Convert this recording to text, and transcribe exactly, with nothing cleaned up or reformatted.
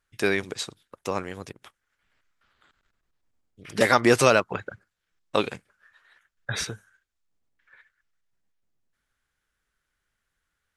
Y te doy un beso, todo al mismo tiempo. Ya cambió toda la apuesta. Ok.